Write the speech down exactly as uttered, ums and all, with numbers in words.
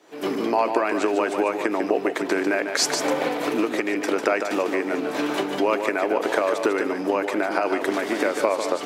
My brain's always working on what we can do next, looking into the data logging and working out what the car's doing and working out how we can make it go faster.